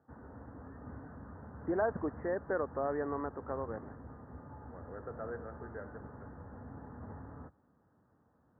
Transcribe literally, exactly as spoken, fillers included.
Sí la escuché, pero todavía no me ha tocado verla. Bueno, voy a tratar de no spoilearte mucho.